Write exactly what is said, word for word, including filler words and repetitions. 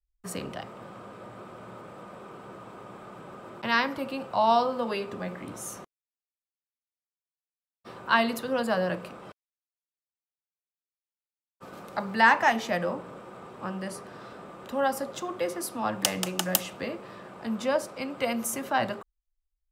at the same time. And I am taking all the way to my crease. Eyelids पे थोड़ा ज़्यादा रखें. A black eyeshadow on this थोड़ा सा छोटे से small blending brush पे, and just intensify the